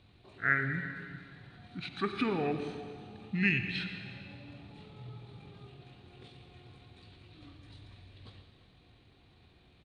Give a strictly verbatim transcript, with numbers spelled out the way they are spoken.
and structure of leech.